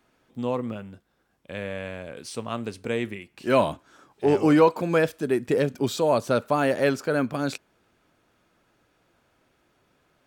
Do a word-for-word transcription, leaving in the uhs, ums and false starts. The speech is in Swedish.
normen eh, som Anders Breivik. Ja, och, och jag kom efter det till, och sa så här, fan jag älskar den punch.